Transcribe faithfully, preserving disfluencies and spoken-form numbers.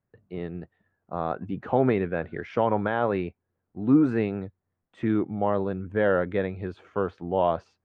in uh, the co-main event here. Sean O'Malley losing to Marlon Vera, getting his first loss